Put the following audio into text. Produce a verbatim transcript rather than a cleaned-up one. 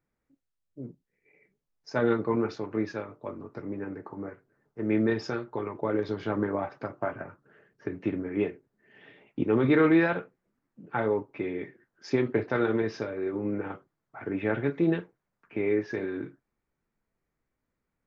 salgan con una sonrisa cuando terminan de comer en mi mesa, con lo cual eso ya me basta para sentirme bien. Y no me quiero olvidar algo que siempre está en la mesa de una parrilla argentina, que es el